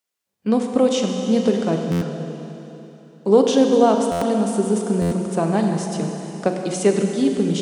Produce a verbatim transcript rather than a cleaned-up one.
Но, впрочем, не только от них. Лоджия была обставлена с изысканной функциональностью, как и все другие помещения.